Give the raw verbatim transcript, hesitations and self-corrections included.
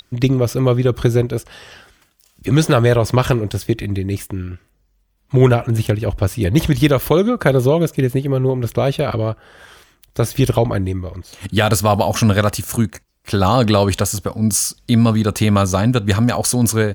Ding, was immer wieder präsent ist. Wir müssen da mehr draus machen und das wird in den nächsten Monaten sicherlich auch passieren. Nicht mit jeder Folge, keine Sorge, es geht jetzt nicht immer nur um das Gleiche, aber das wird Raum einnehmen bei uns. Ja, das war aber auch schon relativ früh klar, glaube ich, dass es bei uns immer wieder Thema sein wird. Wir haben ja auch so unsere